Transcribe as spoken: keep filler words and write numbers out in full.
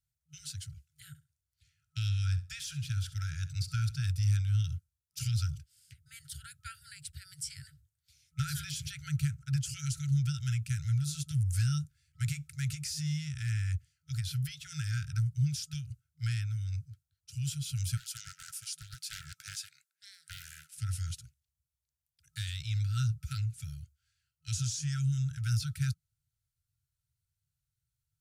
homoseksuel. Ja. Og det synes jeg sgu da er den største af de her nyheder, trods alt. Men tror du ikke bare, hun er eksperimenterende? Nej, for det synes jeg ikke, man kan. Og det tror jeg også godt, hun ved, man ikke kan. Man bliver så stå ved. Man kan ikke, man kan ikke sige... Øh, okay, så videoen er, at hun står med nogle trusser, som ser som er for store til at passe hende. Øh, for det første. Øh, I en meget pangfarve. Og så siger hun, hvad så kan